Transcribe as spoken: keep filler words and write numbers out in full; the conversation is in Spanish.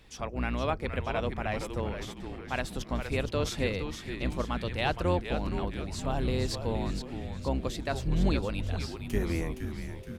alguna nueva que he preparado para estos, para estos conciertos eh, en formato teatro, con audiovisuales, con, con cositas muy bonitas. Qué bien, qué bien.